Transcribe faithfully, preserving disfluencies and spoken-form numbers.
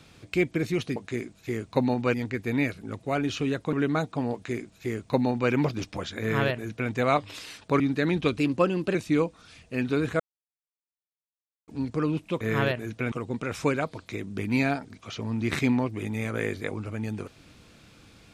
qué precios te, que, que cómo varían que tener, lo cual eso ya problema como que, que como veremos después. Eh, el planteaba por el ayuntamiento te impone un precio, entonces un producto que eh, el plan lo compras fuera porque venía, según dijimos, venía desde algunos venían de